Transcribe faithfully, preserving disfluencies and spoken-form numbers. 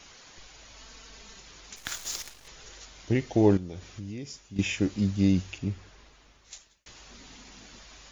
Прикольно, есть еще идейки?